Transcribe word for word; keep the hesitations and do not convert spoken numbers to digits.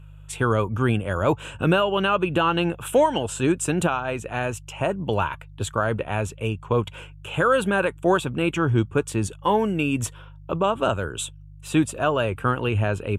hero Green Arrow, Amell will now be donning formal suits and ties as Ted Black, described as a, quote, charismatic force of nature who puts his own needs above others. Suits L A currently has a